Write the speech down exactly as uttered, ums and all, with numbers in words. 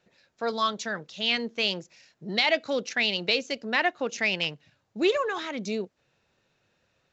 for long-term, canned things, medical training, basic medical training. We don't know how to do